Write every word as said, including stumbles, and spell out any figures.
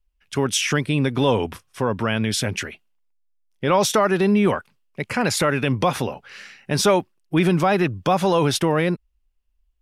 towards shrinking the globe for a brand new century. It all started in New York. It kind of started in Buffalo. And so we've invited Buffalo historian